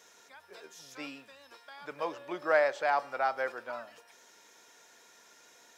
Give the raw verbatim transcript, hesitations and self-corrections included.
the, the most bluegrass album that I've ever done.